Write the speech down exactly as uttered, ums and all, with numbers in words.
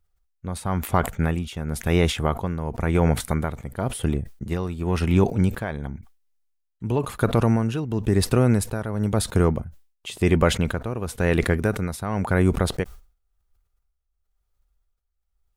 Но сам факт наличия настоящего оконного проема в стандартной капсуле делал его жилье уникальным. Блок, в котором он жил, был перестроен из старого небоскреба, четыре башни которого стояли когда-то на самом краю проспекта.